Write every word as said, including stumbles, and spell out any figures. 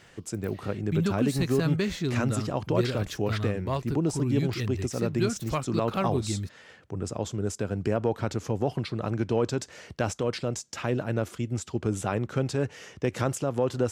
in der Ukraine beteiligen würden, kann sich auch Deutschland vorstellen. Die Bundesregierung spricht es allerdings nicht so laut aus. Bundesaußenministerin Baerbock hatte vor Wochen schon angedeutet, dass Deutschland Teil einer Friedenstruppe sein könnte. Der Kanzler wollte das